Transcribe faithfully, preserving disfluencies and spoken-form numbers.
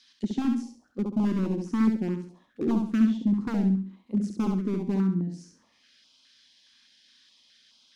The sheets looked made out of sailcloth, but were fresh and clean in spite of their brownness.